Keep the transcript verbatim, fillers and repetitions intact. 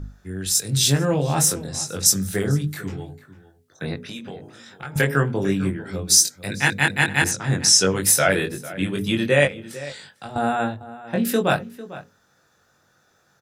and general awesomeness of some very cool plant people. I'm Vikram Baliga, your host, and, and, and, and, and I am so excited to be with you today. Uh, how do you feel about it?